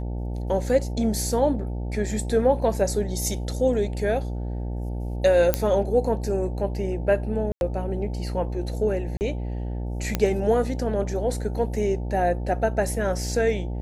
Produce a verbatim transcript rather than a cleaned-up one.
en fait, il me semble que justement, quand ça sollicite trop le cœur, enfin, euh, en gros, quand, euh, quand tes battements par minute, ils sont un peu trop élevés, tu gagnes moins vite en endurance que quand t'as, t'as pas passé un seuil